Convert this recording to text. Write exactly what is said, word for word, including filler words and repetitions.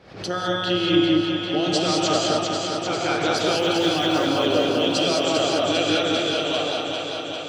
Turn key, one stop shop. That's one stop shop.